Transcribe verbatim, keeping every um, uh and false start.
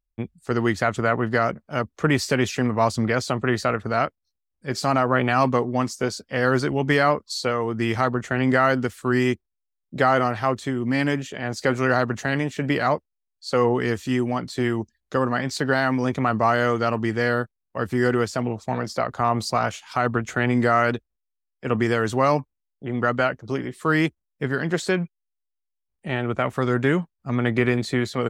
for the weeks after that. We've got a pretty steady stream of awesome guests. I'm pretty excited for that. It's not out right now, but once this airs, it will be out. So the hybrid training guide, the free guide on how to manage and schedule your hybrid training should be out. So if you want to go to my Instagram, link in my bio, that'll be there. Or if you go to assembleperformance.com slash hybrid training guide, it'll be there as well. You can grab that completely free if you're interested. And without further ado, I'm going to get into some of the